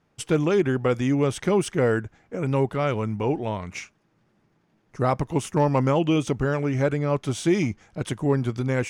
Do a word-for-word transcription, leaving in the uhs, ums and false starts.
and later by the U S Coast Guard at an Oak Island boat launch. Tropical storm Imelda is apparently heading out to sea. That's according to the National